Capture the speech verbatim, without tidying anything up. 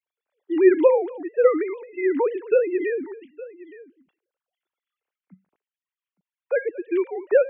O irmão literalmente irmão de sangue mesmo. Sangue mesmo. Aconteceu com o